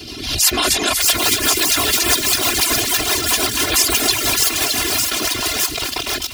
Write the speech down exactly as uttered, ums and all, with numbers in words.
Smart enough, smart enough, intelligent, intelligent, intelligent, intelligent,